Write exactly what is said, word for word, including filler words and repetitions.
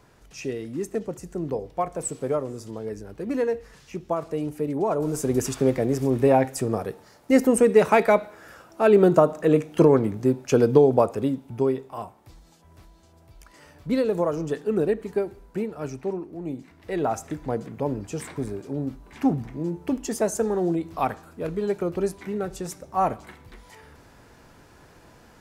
ce este împărțit în două. Partea superioară unde sunt magazinate bilele și partea inferioară unde se regăsește mecanismul de acționare. Este un soi de high-cap alimentat electronic de cele două baterii doi A. Bilele vor ajunge în replică prin ajutorul unui elastic, mai, doamne, îmi cer scuze, un tub, un tub ce se asemănă unui arc, iar bilele călătoresc prin acest arc.